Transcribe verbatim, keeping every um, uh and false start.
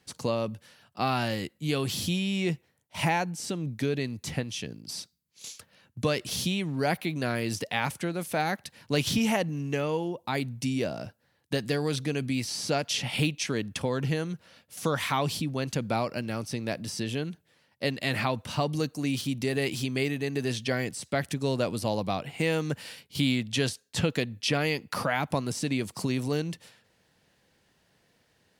club. Uh, you know, he had some good intentions, but he recognized after the fact, like he had no idea that there was going to be such hatred toward him for how he went about announcing that decision and, and how publicly he did it. He made it into this giant spectacle that was all about him. He just took a giant crap on the city of Cleveland.